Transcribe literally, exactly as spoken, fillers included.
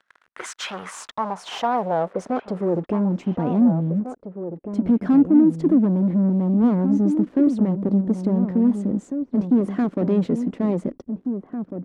This chaste, almost shy love is not devoid of gallantry by any means. To pay compliments to the women whom the man loves is the first method of bestowing caresses, and he is half audacious who tries it.